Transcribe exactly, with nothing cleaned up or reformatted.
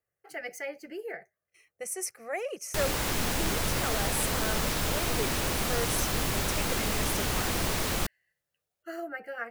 I'm excited to be here. This is great. So can you tell us, um, when did you first take an interest in wine? Oh my gosh.